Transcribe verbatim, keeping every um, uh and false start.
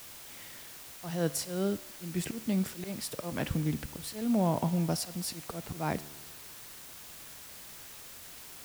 og havde taget en beslutning for længst om, at hun ville begå selvmord, og hun var sådan set godt på vej